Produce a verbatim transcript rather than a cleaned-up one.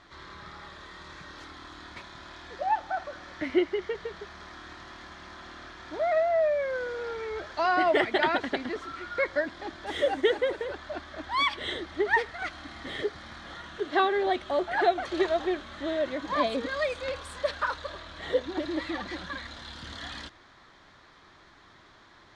Oh my gosh, he disappeared. The powder like all come came up and flew in your face. That's really big stuff.